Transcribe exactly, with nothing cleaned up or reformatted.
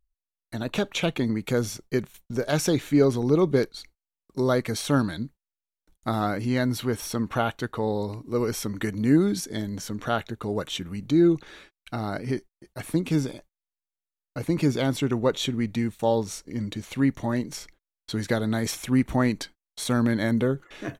And I kept checking because it the essay feels a little bit like a sermon. Uh, he ends with some practical, with some good news and some practical, what should we do? Uh, he, I think his, I think his answer to what should we do falls into three points. So he's got a nice three-point sermon ender.